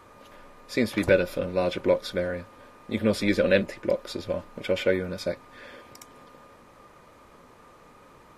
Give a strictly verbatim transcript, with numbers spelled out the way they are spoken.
Seems to be better for larger blocks of area. You can also use it on empty blocks as well, which I'll show you in a sec.